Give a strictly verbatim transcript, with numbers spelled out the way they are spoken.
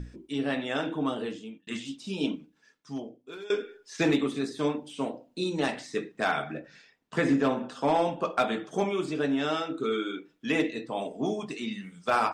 iranien comme un régime légitime. Pour eux, ces négociations sont inacceptables. Président Trump avait promis aux Iraniens que l'aide est en route et il va